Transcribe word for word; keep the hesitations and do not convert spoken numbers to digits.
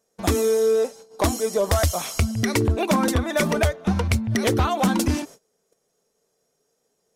Come get your right. I'm going to